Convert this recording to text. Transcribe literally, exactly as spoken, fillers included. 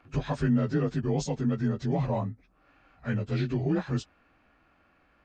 تحف النادرة بوسط مدينة وهران، أين تجده يحرس